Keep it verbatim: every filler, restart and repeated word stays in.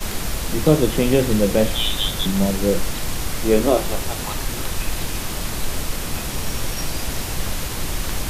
Because the changes in the bench is moderate, we have not